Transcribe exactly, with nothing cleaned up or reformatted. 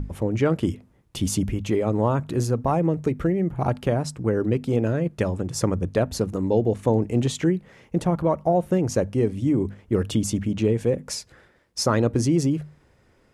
Phone Junkie. T C P J Unlocked is a bi-monthly premium podcast where Mickey and I delve into some of the depths of the mobile phone industry and talk about all things that give you your T C P J fix. Sign up is easy.